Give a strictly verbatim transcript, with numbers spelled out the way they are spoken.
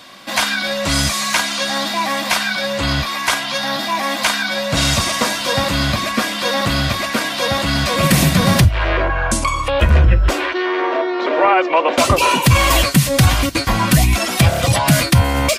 Surprise, motherfucker!